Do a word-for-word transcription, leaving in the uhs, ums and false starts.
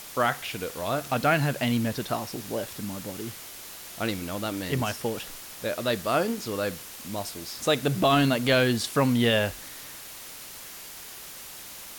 fractured it, right? I don't have any metatarsals left in my body. I don't even know what that means. In my foot. They're, are they bones or are they muscles? It's like the bone that goes from your